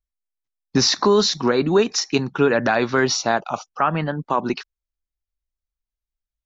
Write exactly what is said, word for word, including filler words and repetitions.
The school's graduates include a diverse set of prominent public figures.